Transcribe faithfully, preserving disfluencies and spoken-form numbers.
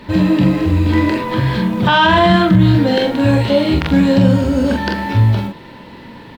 I'll remember April.